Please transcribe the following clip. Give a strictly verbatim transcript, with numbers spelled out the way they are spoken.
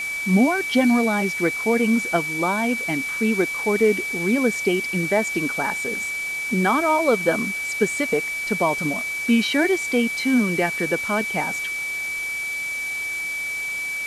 More generalized recordings of live and pre-recorded real estate investing classes, not all of them specific to Baltimore. Be sure to stay tuned after the podcast